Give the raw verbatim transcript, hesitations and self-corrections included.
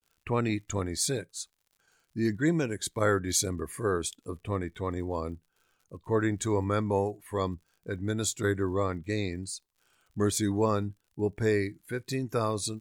twenty twenty-six. The agreement expired December first of twenty twenty-one. According to a memo from Administrator Ron Gaines, Mercy One will pay fifteen thousand